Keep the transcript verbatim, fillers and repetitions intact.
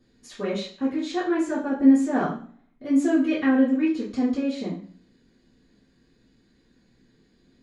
Swish, I could shut myself up in a cell, and so get out of the reach of temptation.